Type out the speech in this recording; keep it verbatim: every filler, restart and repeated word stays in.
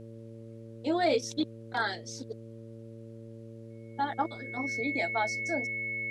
因为十一点半是，啊，然后然后十一点半是正常。